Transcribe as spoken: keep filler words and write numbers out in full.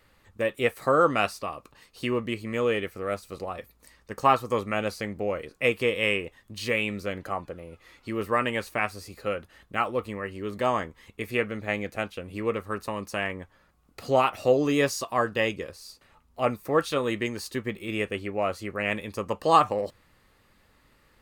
that if her messed up, he would be humiliated for the rest of his life. The class with those menacing boys, a k a. James and company. He was running as fast as he could, not looking where he was going. If he had been paying attention, he would have heard someone saying, Plotholius Ardagus. Unfortunately, being the stupid idiot that he was, he ran into the plot hole.